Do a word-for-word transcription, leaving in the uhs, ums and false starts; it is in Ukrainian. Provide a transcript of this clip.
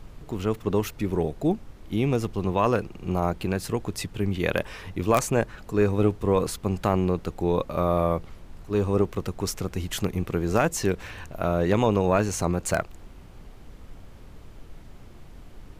Вже впродовж півроку, і ми запланували на кінець року ці прем'єри. І, власне, коли я говорив про спонтанну таку, коли я говорив про таку стратегічну імпровізацію, я мав на увазі саме це.